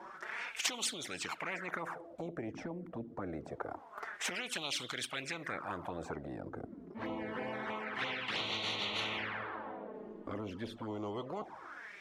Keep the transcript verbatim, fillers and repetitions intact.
В чем смысл этих праздников и при чем тут политика? В сюжете нашего корреспондента Антона Сергеенко. Рождество и Новый год